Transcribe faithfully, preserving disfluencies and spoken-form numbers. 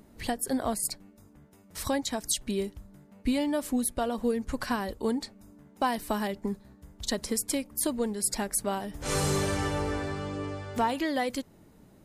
Platz in Ost. Freundschaftsspiel. Bielener Fußballer holen Pokal und Wahlverhalten. Statistik zur Bundestagswahl. Weigel leitet